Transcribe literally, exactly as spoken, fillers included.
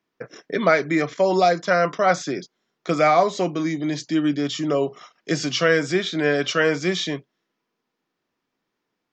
It might be a full lifetime process. Because I also believe in this theory that, you know, it's a transition, and a transition